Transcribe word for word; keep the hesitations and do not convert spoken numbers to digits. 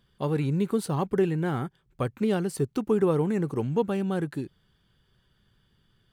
அவர் இன்னிக்கும் சாப்பிடலைன்னா பட்னியால செத்துப் போயிடுவாரோன்னு எனக்கு ரொம்ப பயமா இருக்கு.